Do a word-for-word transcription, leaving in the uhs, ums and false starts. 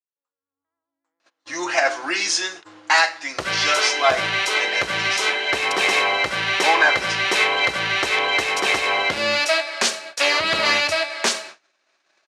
You have reason acting just like an N P C. Bon appetit.